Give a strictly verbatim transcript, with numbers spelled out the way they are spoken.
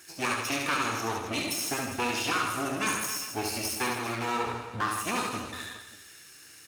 Iar cei care au vorbit sunt deja vânați de sistemul mafiotic.